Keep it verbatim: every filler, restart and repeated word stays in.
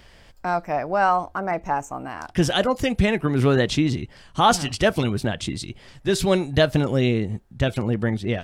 Okay, well, I might pass on that. Because I don't think Panic Room is really that cheesy. Hostage yeah. definitely was not cheesy. This one definitely, definitely brings, yeah.